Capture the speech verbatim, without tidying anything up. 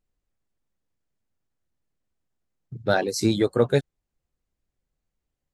Vale, sí, yo creo que